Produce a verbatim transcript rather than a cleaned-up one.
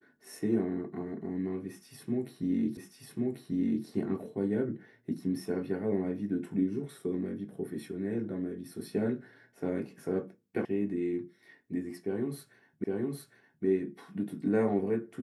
C'est un un un investissement qui est investissement qui est qui est incroyable et qui me servira dans la vie de tous les jours, que ce soit dans ma vie professionnelle, dans ma vie sociale. Ça va ça va créer des des expériences expériences, mais pff, de toute là, en vrai, tout